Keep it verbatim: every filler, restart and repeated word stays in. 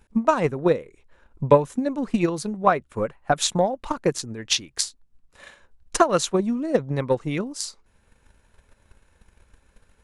By the way, both Nimbleheels and Whitefoot have small pockets in their cheeks. Tell us where you live, Nimbleheels.